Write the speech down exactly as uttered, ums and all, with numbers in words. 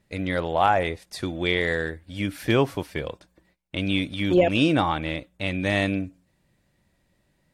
in your life to where you feel fulfilled and you, you yep. lean on it, and then